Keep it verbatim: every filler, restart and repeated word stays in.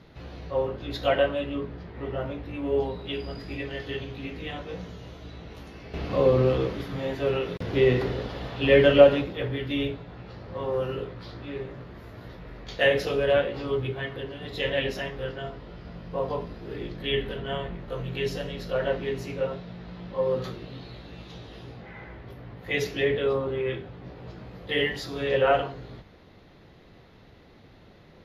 और जो स्काडा में जो प्रोग्रामिंग थी वो एक मंथ के लिए मैंने ट्रेनिंग की थी यहाँ पे। और इसमें सर ये लेडर लॉजिक, एफईटी और ये टैग्स वगैरह जो डिफाइन करना है, चैनल असाइन करना, पॉपअप क्रिएट करना, कम्युनिकेशन स्काडा पीएलसी का, और फेस प्लेट और ये ट्रेंड्स हुए, अलार्म